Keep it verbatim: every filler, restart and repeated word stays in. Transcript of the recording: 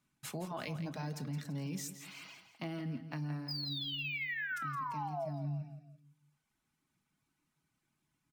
vooral even naar buiten ben geweest. En uh, even kijken.